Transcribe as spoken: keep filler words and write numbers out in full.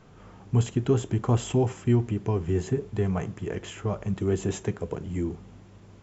Mosquitoes because so few people visit they might be extra enthusiastic about you.